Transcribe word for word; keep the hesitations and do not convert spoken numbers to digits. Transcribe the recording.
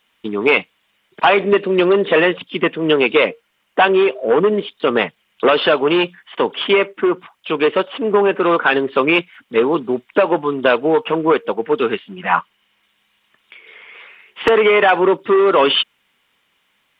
인용해 바이든 대통령은 젤렌스키 대통령에게 땅이 어느 시점에 러시아군이 수도 키예프 북쪽에서 침공에 들어올 가능성이 매우 높다고 본다고 경고했다고 보도했습니다. 세르게이 라브로프 러시아